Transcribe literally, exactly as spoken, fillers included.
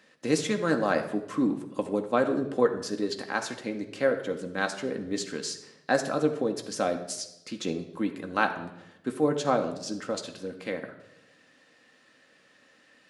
The history of my life will prove of what vital importance it is to ascertain the character of the master and mistress, as to other points besides teaching Greek and Latin, before a child is entrusted to their care.